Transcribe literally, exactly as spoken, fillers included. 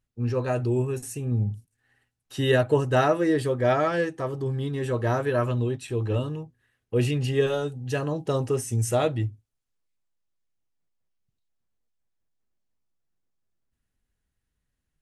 um jogador assim que acordava, ia jogar, estava dormindo, ia jogar, virava a noite jogando. Hoje em dia já não tanto assim, sabe?